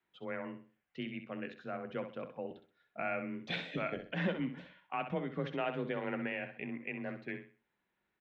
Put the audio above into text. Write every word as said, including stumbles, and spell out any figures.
away on T V pundits because I have a job to uphold. Um, but um, I'd probably push Nigel de Jong and Amir in, in them two.